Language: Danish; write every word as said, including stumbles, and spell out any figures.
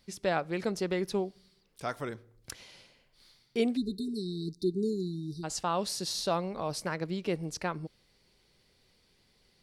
Risberg, velkommen til jer begge to. Tak for det. Inden vi begynder at dykke ned i Haras Favs sæson og snakker weekendens kamp